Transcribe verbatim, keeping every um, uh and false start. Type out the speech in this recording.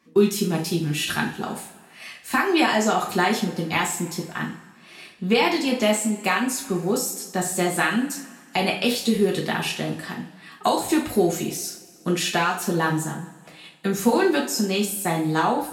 ultimativen Strandlauf. Fangen wir also auch gleich mit dem ersten Tipp an. Werde dir dessen ganz bewusst, dass der Sand eine echte Hürde darstellen kann, auch für Profis, und starte langsam. Empfohlen wird zunächst, seinen Lauf